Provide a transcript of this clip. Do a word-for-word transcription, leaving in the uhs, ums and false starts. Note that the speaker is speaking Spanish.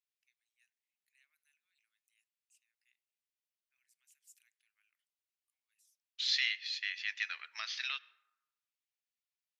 que veían, creaban algo y lo vendían, sino que ahora es más abstracto el valor. ¿Cómo ves? Sí, sí, sí entiendo. Más en los